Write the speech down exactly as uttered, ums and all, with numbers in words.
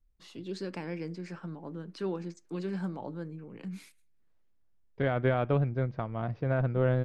绪，就是感觉人就是很矛盾，就我是我就是很矛盾的一种人。对啊，对啊，都很正常嘛。现在很多人